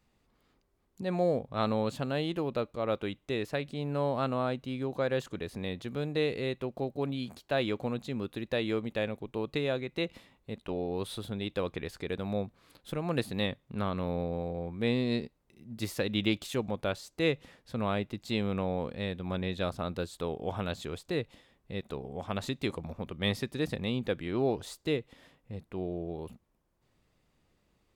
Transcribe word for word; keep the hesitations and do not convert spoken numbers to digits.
でもあの社内移動だからといって最近のあの アイティー 業界らしくですね、自分で、えーと、ここに行きたいよ、このチーム移りたいよみたいなことを手を挙げて、えーと、進んでいったわけですけれども、それもですね、あの実際履歴書も出してその相手チームの、えーと、マネージャーさんたちとお話をして、えーと、お話っていうかもう本当面接ですよね、インタビューをして、えーと